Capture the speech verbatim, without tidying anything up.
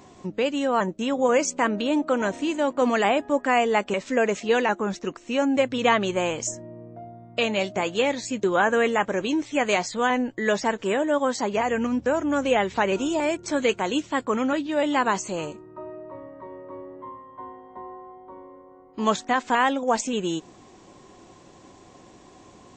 El Imperio Antiguo es también conocido como la época en la que floreció la construcción de pirámides. En el taller situado en la provincia de Asuán, los arqueólogos hallaron un torno de alfarería hecho de caliza con un hoyo en la base. Mostafa al-Wasiri